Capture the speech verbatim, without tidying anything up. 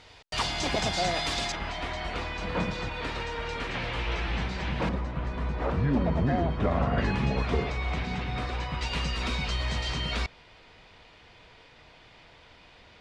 You will die, mortal.